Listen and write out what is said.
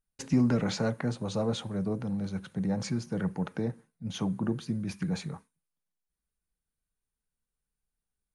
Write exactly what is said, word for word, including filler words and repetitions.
estil de recerca es basava sobretot en les experiències de reporter en subgrups d'investigació.